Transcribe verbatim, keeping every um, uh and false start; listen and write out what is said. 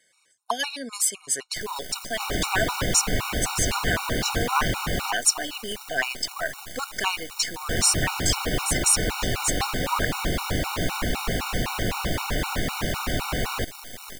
All you're missing is a tool to plan for others. That's why you need Viator. Book guided tours, activities, and solutions.